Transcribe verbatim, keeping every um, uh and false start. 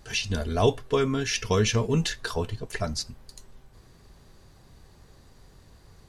verschiedener Laubbäume, Sträucher und krautiger Pflanzen.